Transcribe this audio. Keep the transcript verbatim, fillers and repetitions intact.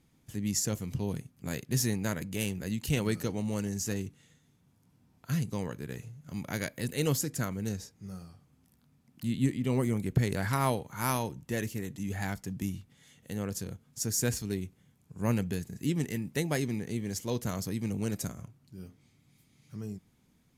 to be self-employed. Like, this is not a game. Like, you can't wake up one morning and say, I ain't going to work today. I'm, I got ain't no sick time in this. No. You, you you don't work, you don't get paid. Like, how how dedicated do you have to be in order to successfully run a business? Even in think about even even in slow time, so even in winter time. Yeah. I mean,